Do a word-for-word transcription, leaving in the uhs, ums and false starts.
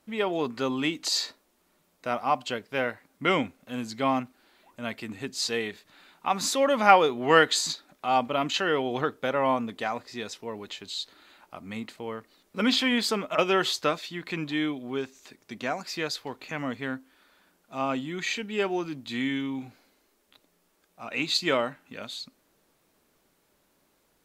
be able to delete that object there. Boom, and it's gone, and I can hit save. I'm um, sort of how it works, uh, but I'm sure it will work better on the Galaxy S four, which it's uh, made for. Let me show you some other stuff you can do with the Galaxy S four camera here. Uh, you should be able to do uh, H D R, yes.